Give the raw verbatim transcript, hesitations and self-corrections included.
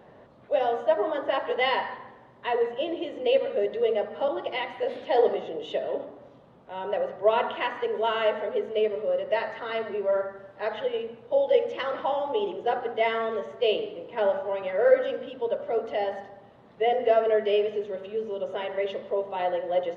Well, several months after that, I was in his neighborhood doing a public access television show um, that was broadcasting live from his neighborhood. At that time, we were actually holding town hall meetings up and down the state in California, urging people to protest then Governor Davis's refusal to sign racial profiling legislation.